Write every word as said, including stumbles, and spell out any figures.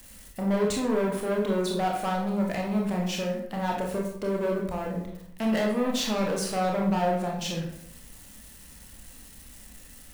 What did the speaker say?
And they two rode four days without finding of any adventure, and at the fifth day they departed, and every each held as far them by adventure.